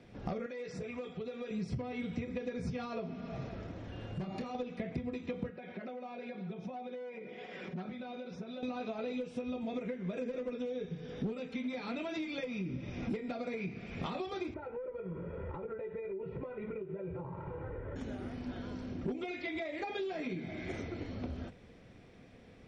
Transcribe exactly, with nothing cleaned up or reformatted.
அவருடைய செல்வ புதல்வர் இஸ்மாயில் தீர்க்கதரிசியாலும் மக்காவில் கட்டி முடிக்கப்பட்ட கடவுளாலயம் கஃபாவிலே நபிநாதர் ஸல்லல்லாஹு அலைஹி வஸல்லம் அவர்கள் வருகிற பொழுது உனக்கு இங்கே அனுமதி இல்லை என்று அவரை அவமதித்தார் ஒருவன். அவருடைய பெயர் உஸ்மான் இப்னு தல்ஹா. உங்களுக்கு இங்கே இடமில்லை.